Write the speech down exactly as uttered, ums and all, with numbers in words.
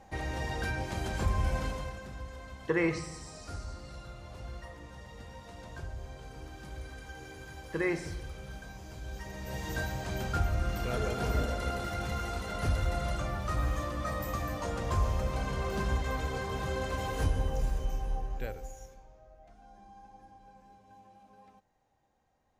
tres, tres, terus.